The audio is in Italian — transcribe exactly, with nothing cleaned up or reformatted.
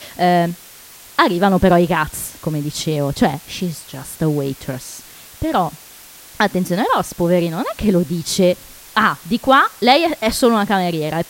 Eh, arrivano però i Cats, come dicevo, cioè she's just a waitress. Però attenzione, Ross, poverino, non è che lo dice, ah, di qua lei è, è solo una cameriera, e